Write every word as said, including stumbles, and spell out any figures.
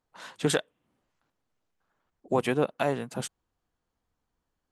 就是我觉得 i 人他